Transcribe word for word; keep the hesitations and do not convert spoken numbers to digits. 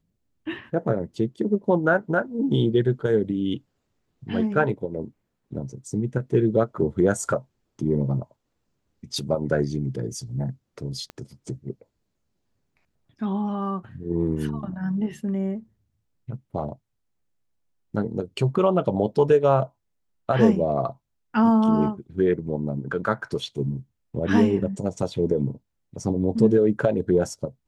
やっぱ結局こうな、何に入れるかより、まあ、いかはい。にこの、なんつうの、積み立てる額を増やすかっていうのが一番大事みたいですよね。投資って結局。ああ、うん。そうなんですね。やっぱ、な、な極論なんか元手があれはい。ば、一気にあ増えるもんなんだが、額としても、あ、はい。割合が多少でも、その元手をいかに増やすかっ